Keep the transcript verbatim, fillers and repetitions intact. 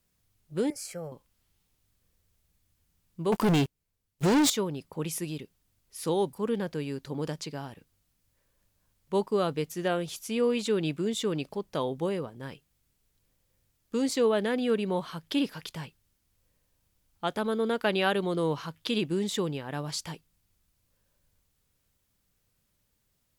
文章。僕に文章に凝りすぎる、そう凝るなという友達がある。僕は別段必要以上に文章に凝った覚えはない。文章は何よりもはっきり書きたい。頭の中にあるものをはっきり文章に表したい。